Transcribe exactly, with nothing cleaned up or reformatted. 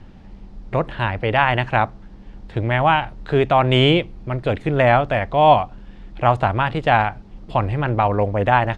รถหายไปได้นะครับถึงแม้ว่าคือตอนนี้มันเกิดขึ้นแล้วแต่ก็เราสามารถที่จะผ่อนให้มันเบาลงไปได้นะ